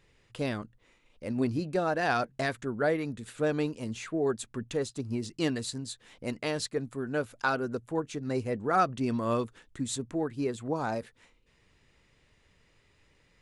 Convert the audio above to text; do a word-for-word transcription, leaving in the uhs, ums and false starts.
count, and when he got out, after writing to Fleming and Schwartz protesting his innocence and asking for enough out of the fortune they had robbed him of to support his wife,